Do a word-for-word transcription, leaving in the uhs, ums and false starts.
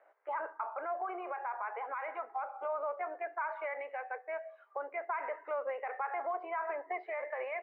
कि हम अपनों को ही नहीं बता पाते, हमारे जो बहुत क्लोज होते हैं उनके साथ शेयर नहीं कर सकते, उनके साथ डिस्क्लोज नहीं कर पाते। वो चीज आप इनसे शेयर करिए